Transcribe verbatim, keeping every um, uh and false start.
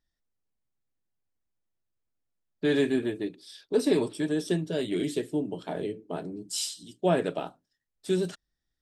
对对对对对，而且我觉得现在有一些父母还蛮奇怪的吧。